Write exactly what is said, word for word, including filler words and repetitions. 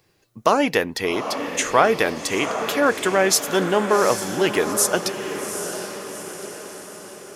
Bidentate, tridentate characterized the number of ligands attached.